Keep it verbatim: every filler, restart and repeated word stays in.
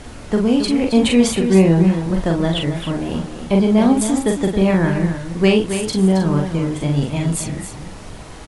The waiter enters the room with a letter for me and announces that the bearer waits to know if there is any answer.